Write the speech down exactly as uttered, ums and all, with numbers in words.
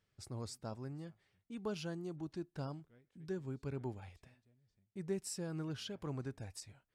власного ставлення і бажання бути там, де ви перебуваєте. Йдеться не лише про медитацію.